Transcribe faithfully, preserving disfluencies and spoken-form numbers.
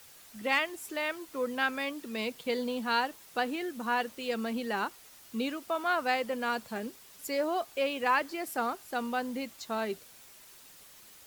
Grand slam टूर्नामेंटमे खेलनिहार पहिल भारतीय महिला निरुपमा वैद्यनाथन सेहो एहि राज्यसँ सम्बन्धित छथि।